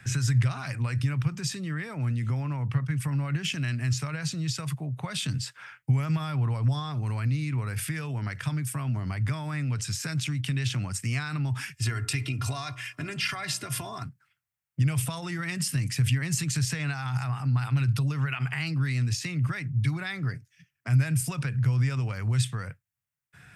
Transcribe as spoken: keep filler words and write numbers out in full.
This as a guide, like, you know, put this in your ear when you're going or prepping for an audition, and, and start asking yourself questions. Who am I? What do I want? What do I need? What do I feel? Where am I coming from? Where am I going? What's the sensory condition? What's the animal? Is there a ticking clock? And then try stuff on. You know, follow your instincts. If your instincts are saying, ah, I'm, I'm going to deliver it, I'm angry in the scene, great, do it angry. And then flip it, go the other way, whisper it.